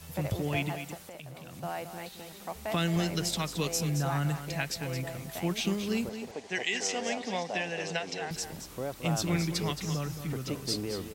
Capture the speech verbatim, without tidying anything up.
employed income. Finally, let's talk about some non-taxable income. Fortunately, there is some income out there that is not taxable, and so we're going to be talking about a few of those.